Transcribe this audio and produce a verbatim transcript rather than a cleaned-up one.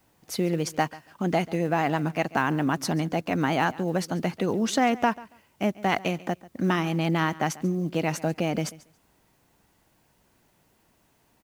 Sylvistä on tehty Hyvä elämäkerta Anne Mattssonin tekemä ja Tuuvesta on tehty useita, että, että mä en enää tästä mun kirjasta oikein edes